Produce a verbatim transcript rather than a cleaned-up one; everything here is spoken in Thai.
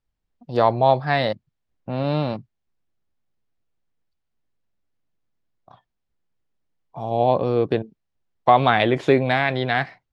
ยอมมอบให้อืมอ๋อเออเป็นความหมายลึกซึ้งนะอันนี้นะ